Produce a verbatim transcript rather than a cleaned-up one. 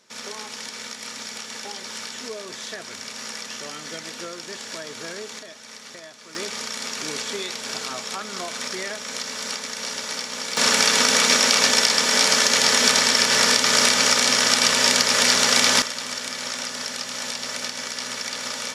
twelve point two oh seven. So I'm going to go this way very carefully. You'll see it, I'll unlock here.